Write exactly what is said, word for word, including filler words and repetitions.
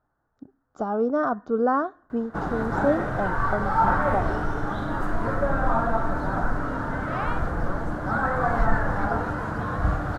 Zarina Abdullah, Wee Choon Seng, and Ng Teng Fong.